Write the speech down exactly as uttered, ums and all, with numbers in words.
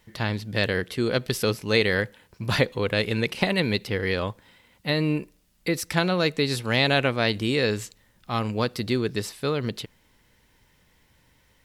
times better two episodes later by Oda in the canon material. And it's kind of like they just ran out of ideas on what to do with this filler material.